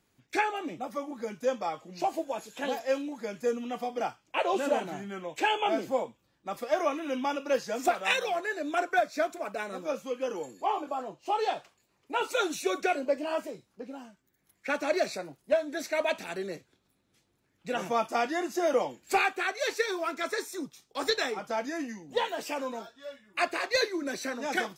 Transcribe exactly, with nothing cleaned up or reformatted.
Come me. Na fa ku kenten ba ku. So for boss kan. Na engu kenten num na fa bra. I don't know. Come me. Na fa ero ne ne man bra hia nta da. Ero ne ne man bra hia to adan na. Na fa so dware won. Wa me ba no. Sorry. Na fa nsuo dware be gina say. Be gina. Hwatade hia no. Ya describe atade ne. Gina fa atade say wrong. Fa atade say wan ka say suit. O say dai. Atade you. Ya na hia no no. Atade you na hia no.